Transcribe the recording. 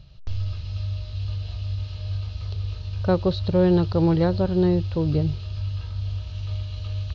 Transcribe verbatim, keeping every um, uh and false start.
как устроен аккумулятор на ютубе